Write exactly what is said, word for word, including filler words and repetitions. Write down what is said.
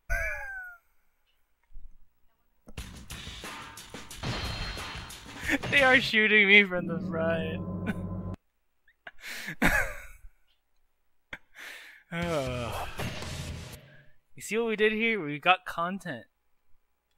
They are shooting me from the front. Oh. You see what we did here? We got content.